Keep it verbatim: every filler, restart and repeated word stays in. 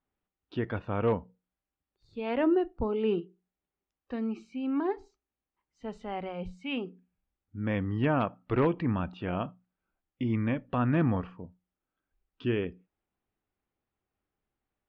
Και καθαρό. Χαίρομαι πολύ. Το νησί μας σας αρέσει? Με μια πρώτη ματιά είναι πανέμορφο και